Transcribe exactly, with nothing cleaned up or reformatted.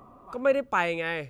ก็ไม่ได้ไปไง